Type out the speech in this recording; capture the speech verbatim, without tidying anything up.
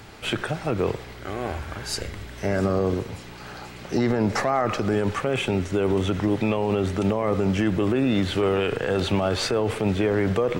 Chicago. Oh, I see. And uh, even prior to the Impressions, there was a group known as the Northern Jubilees, where as myself and Jerry Butler